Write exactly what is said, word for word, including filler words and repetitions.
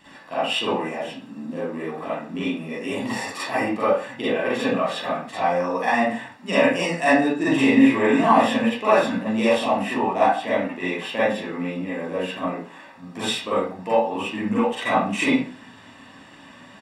Our story has no real kind of meaning at the end of the day, but, you know, it's a nice kind of tale, and, you know, in, and the, the gin is really nice, and it's pleasant, and yes, I'm sure that's going to be expensive. I mean, you know, those kind of bespoke bottles do not come cheap.